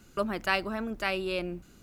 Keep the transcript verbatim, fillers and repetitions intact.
ลมหายใจกูให้มึงใจเย็น